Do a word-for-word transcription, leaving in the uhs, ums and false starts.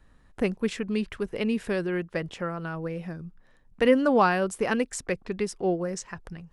think we should meet with any further adventure on our way home, but in the wilds the unexpected is always happening.